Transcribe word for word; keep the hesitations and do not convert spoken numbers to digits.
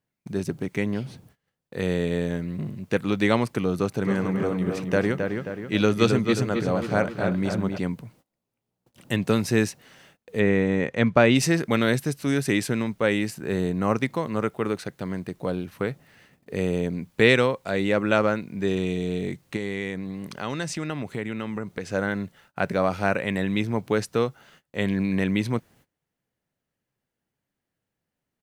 desde pequeños. Eh, te, digamos que los dos terminan un grado universitario y los dos empiezan a trabajar al mismo tiempo. Entonces, eh, en países, bueno, este estudio se hizo en un país eh, nórdico, no recuerdo exactamente cuál fue, eh, pero ahí hablaban de que aún así una mujer y un hombre empezaran a trabajar en el mismo puesto, en el mismo